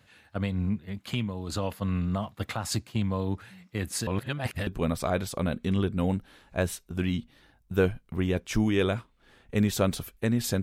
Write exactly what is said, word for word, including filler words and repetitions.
I mean, chemo is often not the classic chemo. It's Buenos Aires on an inlet known as the the Riachuela. Any sense of any sense